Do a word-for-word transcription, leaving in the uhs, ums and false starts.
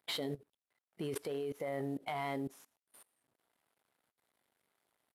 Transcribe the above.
these days, and and